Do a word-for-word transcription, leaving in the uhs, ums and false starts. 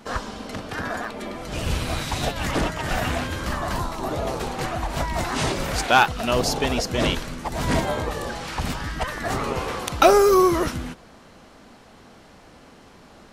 Stop! No spinny spinny. Oh!